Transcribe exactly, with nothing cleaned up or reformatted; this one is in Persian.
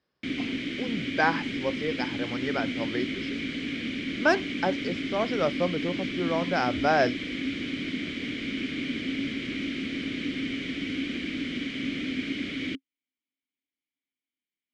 اون بحث واسه قهرمانی بنتام ویت بشه. من از استارت داستان به طور خاص توی راند اول